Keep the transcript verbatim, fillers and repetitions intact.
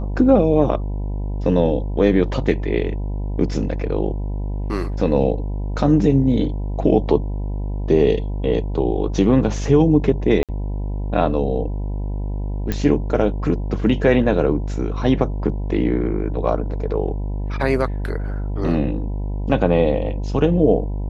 フック側は、その親指を立てて打つんだけど、うん、その完全にコートで、えっと、自分が背を向けて、あの、後ろからくるっと振り返りながら打つハイバックっていうのがあるんだけど。ハイバック、うん、うん。なんかね、それも